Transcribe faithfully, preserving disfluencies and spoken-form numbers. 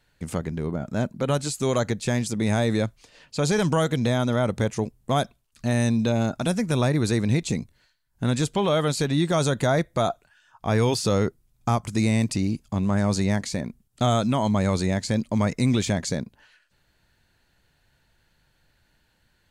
can fucking do about that. But I just thought I could change the behaviour. So I see them broken down. They're out of petrol, right? And uh, I don't think the lady was even hitching. And I just pulled over and said, are you guys okay? But I also upped the ante on my Aussie accent. Uh, not on my Aussie accent, on my English accent.